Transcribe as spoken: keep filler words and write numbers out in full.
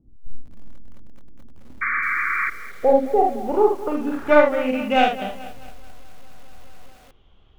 Ого, группа веселые ребята.